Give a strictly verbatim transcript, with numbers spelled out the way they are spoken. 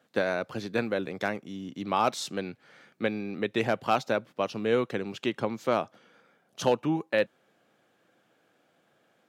der er præsidentvalg en gang i, i marts, men, men med det her pres, der er på Bartomeu, kan det måske komme før. Tror du, at